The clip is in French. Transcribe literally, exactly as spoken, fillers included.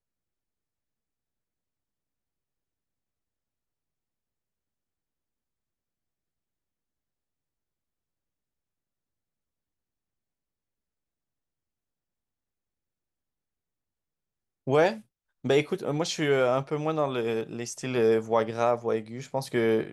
Ouais. Ben écoute, euh, moi je suis euh, un peu moins dans le- les styles euh, voix grave, voix aiguë. Je pense que